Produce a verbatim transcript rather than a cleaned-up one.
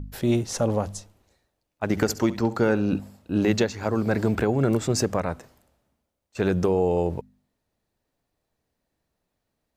fi salvați. Adică spui tu că legea și harul merg împreună, nu sunt separate? Cele două